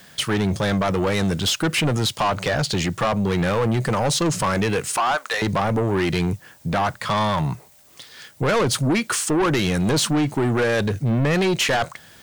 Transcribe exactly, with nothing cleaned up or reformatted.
This reading plan, by the way, in the description of this podcast, as you probably know, and you can also find it at five day bible reading dot com. Well, it's week forty, and this week we read many chapters